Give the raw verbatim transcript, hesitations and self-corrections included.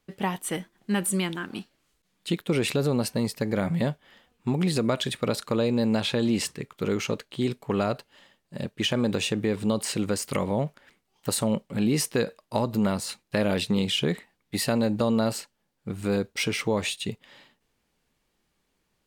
pracy nad zmianami. Ci, którzy śledzą nas na Instagramie, mogli zobaczyć po raz kolejny nasze listy, które już od kilku lat piszemy do siebie w noc sylwestrową. To są listy od nas teraźniejszych, pisane do nas w przyszłości.